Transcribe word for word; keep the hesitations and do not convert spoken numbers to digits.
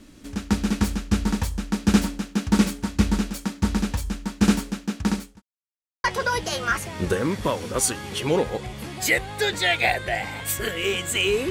届いています。電波を出す生き物？ジェットジャガーだ。強えぜ。